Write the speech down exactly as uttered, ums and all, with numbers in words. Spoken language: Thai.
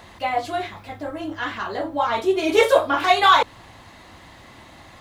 แกช่วยหาแคทเทอริงอาหารและไวน์ที่ดีที่สุดมาให้หน่อย